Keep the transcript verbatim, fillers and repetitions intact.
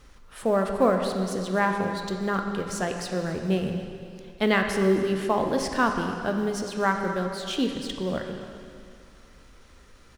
For, of course, Missus Raffles did not give Sikes her right name, an absolutely faultless copy of Missus Rockerbilt's chiefest glory.